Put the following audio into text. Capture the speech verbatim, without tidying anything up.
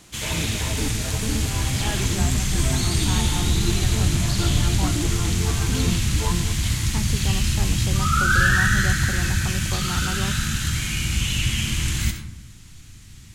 Hát igen, ez sajnos egy nagy probléma, hogy akkor vannak, amikor már nagyon